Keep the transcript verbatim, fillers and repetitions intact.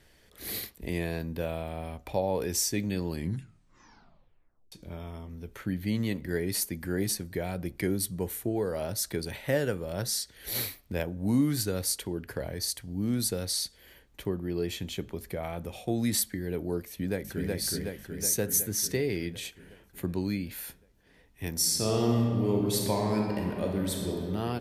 And uh, Paul is signaling um, the prevenient grace, the grace of God that goes before us, goes ahead of us, that woos us toward Christ, woos us toward relationship with God. The Holy Spirit at work through that through grace, that, that grace sets the stage for belief. And some will respond and others will not.